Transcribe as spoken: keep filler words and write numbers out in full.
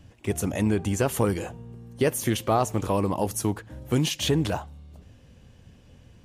geht's am Ende dieser Folge. Jetzt viel Spaß mit Raul im Aufzug, wünscht Schindler.